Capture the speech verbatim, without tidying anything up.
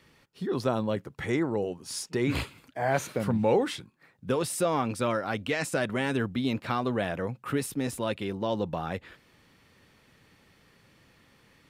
He was on like the payroll, the state Aspen promotion. Those songs are I Guess I'd Rather Be in Colorado, Christmas Like a Lullaby,